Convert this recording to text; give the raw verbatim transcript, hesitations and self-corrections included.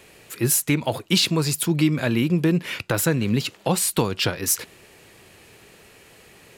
ist, dem auch ich, muss ich zugeben, erlegen bin, dass er nämlich Ostdeutscher ist.